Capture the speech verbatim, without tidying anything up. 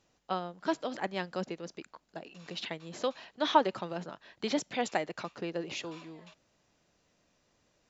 um cause those aunty uncles they don't speak like English Chinese so know how they converse or not they just press like the calculator they show you